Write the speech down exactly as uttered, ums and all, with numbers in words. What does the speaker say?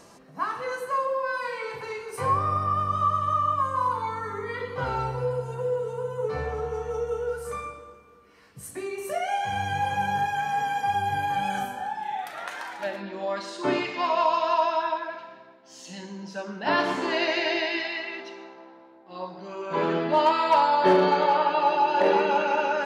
That is the way things are in most species. When your sweetheart sends a message of goodbye.